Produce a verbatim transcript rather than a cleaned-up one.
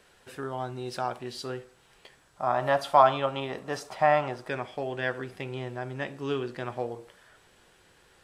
through on these, obviously. Uh, and that's fine, you don't need it. This tang is going to hold everything in. I mean, that glue is going to hold